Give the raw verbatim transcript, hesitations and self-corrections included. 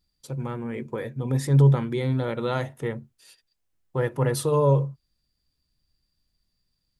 hermano, y pues no me siento tan bien, la verdad, este, pues por eso